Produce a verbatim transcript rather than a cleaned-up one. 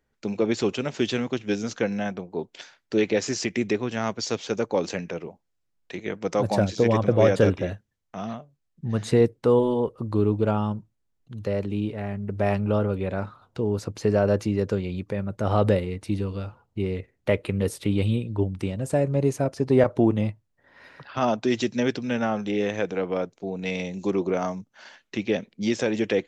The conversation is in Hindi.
तुम कभी सोचो ना, फ्यूचर में कुछ बिजनेस करना है तुमको, तो एक ऐसी सिटी देखो जहाँ पे सबसे ज्यादा कॉल सेंटर हो। ठीक है, बताओ कौन अच्छा, सी तो सिटी वहाँ पे तुमको बहुत याद आ रही चलता है। है। हाँ। मुझे तो गुरुग्राम, दिल्ली एंड बैंगलोर वगैरह, तो सबसे ज़्यादा चीज़ें तो यहीं पे, मतलब हब है ये चीज़ों का। ये टेक इंडस्ट्री यहीं घूमती है ना शायद, मेरे हिसाब से तो, या पुणे। हाँ, तो ये जितने भी तुमने नाम लिए, हैदराबाद, पुणे, गुरुग्राम, ठीक है, ये सारी जो टेक